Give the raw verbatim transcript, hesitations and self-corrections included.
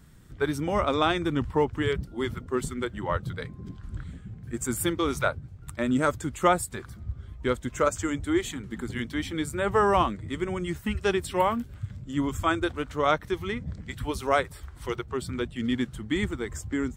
that is more aligned and appropriate with the person that you are today. It's as simple as that. And you have to trust it. You have to trust your intuition, because your intuition is never wrong. Even when you think that it's wrong, you will find that retroactively it was right for the person that you needed to be, for the experience